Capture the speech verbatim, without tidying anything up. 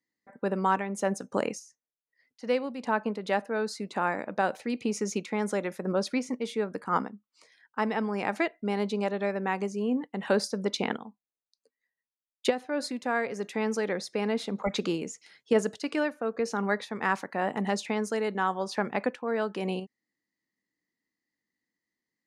with a modern sense of place. Today we'll be talking to Jethro Sutar about three pieces he translated for the most recent issue of The Common. I'm Emily Everett, managing editor of the magazine and host of the channel. Jethro Sutar is a translator of Spanish and Portuguese. He has a particular focus on works from Africa and has translated novels from Equatorial Guinea,